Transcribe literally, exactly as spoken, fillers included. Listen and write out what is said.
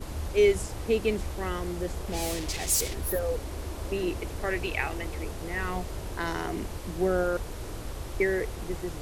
is taken from the small intestine. So we it's part of the alimentary canal. Um, we're here. This is